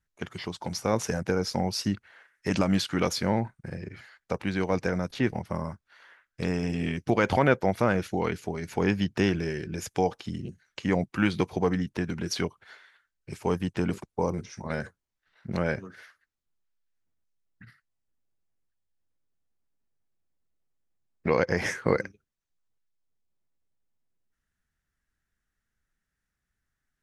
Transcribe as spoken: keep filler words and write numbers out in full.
quelque chose comme ça. C'est intéressant aussi. Et de la musculation. Et tu as plusieurs alternatives. Enfin, et pour être honnête, enfin, il faut, il faut, il faut éviter les, les sports qui, qui ont plus de probabilité de blessure. Il faut éviter le football. Ouais, ouais, ouais, ouais.